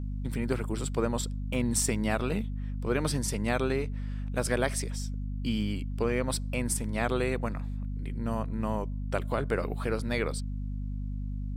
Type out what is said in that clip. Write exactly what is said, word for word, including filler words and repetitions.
infinitos recursos, podemos enseñarle, podríamos enseñarle las galaxias y podríamos enseñarle, bueno, no, no tal cual, pero agujeros negros.